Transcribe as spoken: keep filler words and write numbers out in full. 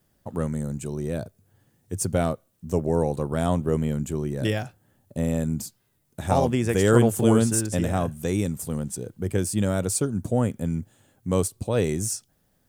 Romeo and Juliet. It's about the world around Romeo and Juliet. Yeah. And how these they're influenced forces, and yeah. how they influence it. Because, you know, at a certain point in most plays,